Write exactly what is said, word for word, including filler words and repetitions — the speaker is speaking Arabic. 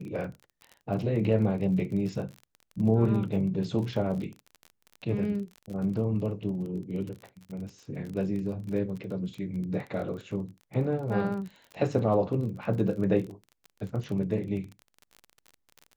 يعني هتلاقي جامع جنب كنيسة، مول اه. جنب سوق شعبي كده. امم. عندهم برضو بيقول لك ناس يعني لذيذة دايما كده ماشيين الضحك على وشهم. هنا اه. تحس إن على طول حد ده مضايقه، ما تفهمش هو متضايق ليه.